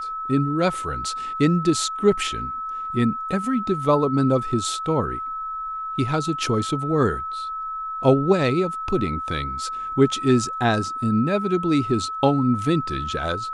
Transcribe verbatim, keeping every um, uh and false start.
in reference, in description, in every development of his story, he has a choice of words, a way of putting things, which is as inevitably his own vintage as